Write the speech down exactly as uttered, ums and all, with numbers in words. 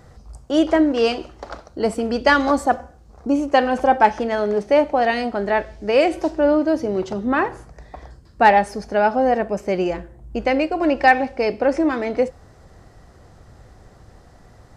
Y también les invitamos a visitar nuestra página donde ustedes podrán encontrar de estos productos y muchos más para sus trabajos de repostería. Y también comunicarles que próximamente